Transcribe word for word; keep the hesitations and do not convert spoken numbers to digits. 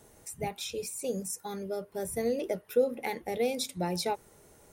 The songs that she sings on were personally approved and arranged by Joplin.